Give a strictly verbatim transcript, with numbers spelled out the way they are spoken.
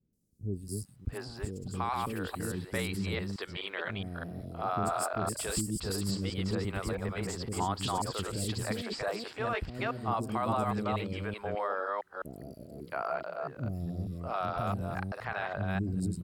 His, his, his posture, his face, his demeanor, and he, uh, just, just speaking to, you know, like the way his penchant sort of just extra sexy. I feel like, yep, uh, Parlov is getting even more, uh, uh, uh kind of